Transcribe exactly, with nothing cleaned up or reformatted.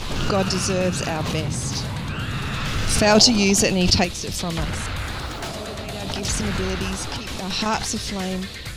God deserves our best. Fail to use it and he takes it from us. Cultivate our gifts and abilities, keep our hearts aflame,